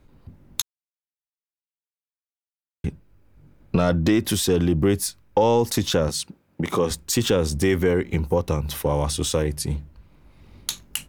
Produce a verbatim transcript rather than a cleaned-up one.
Na day to celebrate all teachers because teachers dey very important for our society.